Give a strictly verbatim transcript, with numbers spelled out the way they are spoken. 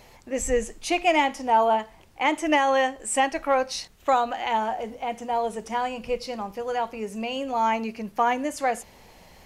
This is chicken Antonella, Antonella Santa Croce from uh, Antonella's Italian Kitchen on Philadelphia's main line. You can find this recipe